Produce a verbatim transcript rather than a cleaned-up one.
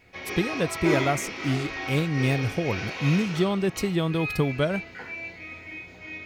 Spelet spelas i Ängelholm nionde till tionde oktober.